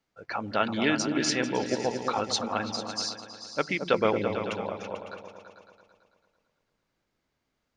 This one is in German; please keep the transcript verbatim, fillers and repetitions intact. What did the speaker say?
kam Danielsen bisher im Europapokal zum Einsatz. Er blieb dabei ohne Torerfolg.